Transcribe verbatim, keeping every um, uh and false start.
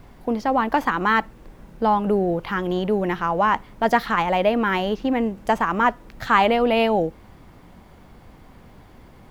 คุณชัชวาลก็สามารถลองดูทางนี้ดูนะคะว่าเราจะขายอะไรได้ไหมที่มันจะสามารถขายเร็วๆ